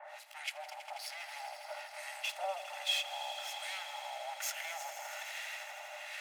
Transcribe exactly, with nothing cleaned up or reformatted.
Depois muito do conselho, a gente está, depois o que se lê, o que se reza.